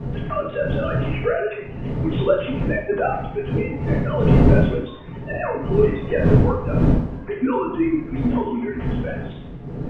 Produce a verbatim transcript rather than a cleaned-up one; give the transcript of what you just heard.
Concepts and I T strategy, which lets you connect the dots between technology investments and how employees get their work done. Technology means helping your expense.